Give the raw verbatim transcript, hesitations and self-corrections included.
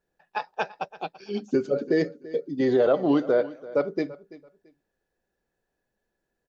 Você sabe que tem. E gera muito, né? Sabe que tem.